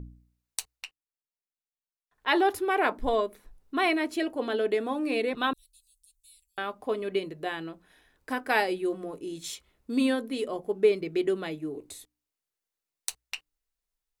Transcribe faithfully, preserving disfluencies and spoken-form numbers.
Alot mar apoth, ma en achiel kuom alode mong'ere ma konyo dend dhano, kaka yomo ich, miyo dhi oko bende bedo mayot.